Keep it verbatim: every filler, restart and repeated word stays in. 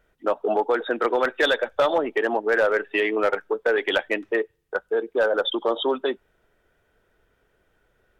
nos convocó el centro comercial, acá estamos y queremos ver a ver si hay una respuesta de que la gente se acerque, haga la, su consulta y